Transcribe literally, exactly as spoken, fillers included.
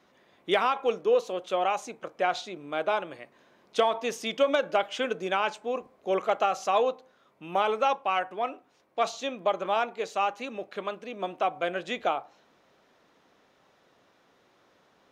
यहाँ कुल दो सौ चौरासी प्रत्याशी मैदान में हैं। चौंतीस सीटों में दक्षिण Dinajpur, Kolkata south, Malda part one, पश्चिम बर्धमान के साथ ही मुख्यमंत्री ममता बनर्जी का